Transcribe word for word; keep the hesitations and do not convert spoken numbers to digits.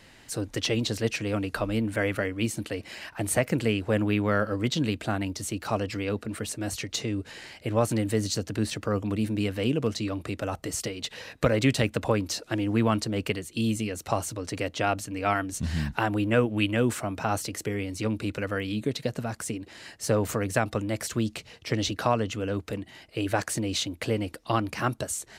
So the change has literally only come in very, very recently. And secondly, when we were originally planning to see college reopen for semester two, it wasn't envisaged that the booster programme would even be available to young people at this stage. But I do take the point. I mean, we want to make it as easy as possible to get jabs in the arms. Mm-hmm. And we know we know from past experience, young people are very eager to get the vaccine. So, for example, next week, Trinity College will open a vaccination clinic on campus